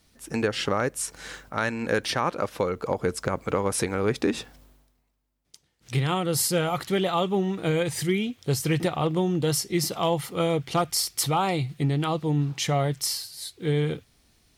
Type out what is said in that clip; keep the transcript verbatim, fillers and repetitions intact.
in der Schweiz einen äh, Charterfolg auch jetzt gehabt mit eurer Single, richtig? Genau, das äh, aktuelle Album äh, Three, das dritte Album, das ist auf äh, Platz zwei in den Albumcharts äh,